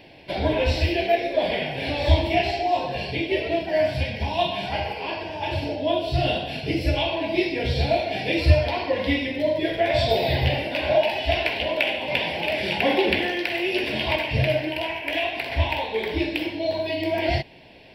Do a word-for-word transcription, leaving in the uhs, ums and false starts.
We're the seed of Abraham. So guess what? He didn't look there and say, God, I, I, I just want one son. He said, I'm going to give you a son. He said, I'm going to give you more of your best one. Are you hearing me? I'm telling you right now, God will give you more than you ask.